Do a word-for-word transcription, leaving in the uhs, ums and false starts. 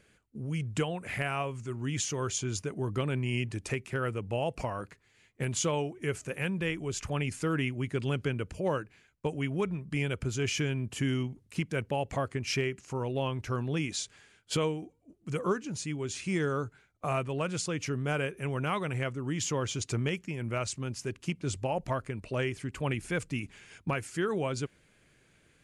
we don't have the resources that we're going to need to take care of the ballpark. And so if the end date was twenty thirty, we could limp into port, but we wouldn't be in a position to keep that ballpark in shape for a long-term lease. So the urgency was here. Uh, the legislature met it, and we're now going to have the resources to make the investments that keep this ballpark in play through twenty fifty. My fear was if